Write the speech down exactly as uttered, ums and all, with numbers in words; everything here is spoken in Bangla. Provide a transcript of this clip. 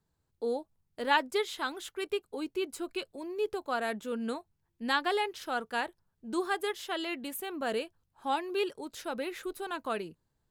ও রাজ্যের সাংস্কৃতিক ঐতিহ্যকে উন্নীত করার জন্য নাগাল্যান্ড সরকার দুহাজার সালের ডিসেম্বরে হর্নবিল উৎসবের সূচনা করে।